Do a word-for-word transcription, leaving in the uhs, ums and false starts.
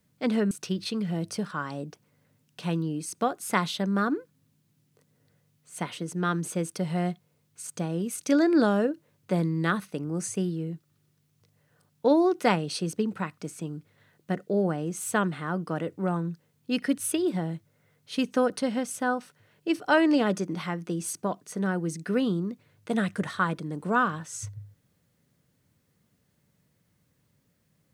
and her teaching her to hide. Can you spot Sasha, Mum? Sasha's mum says to her, Stay still and low, then nothing will see you. All day she's been practicing, but always somehow got it wrong. You could see her. She thought to herself, if only I didn't have these spots and I was green, then I could hide in the grass.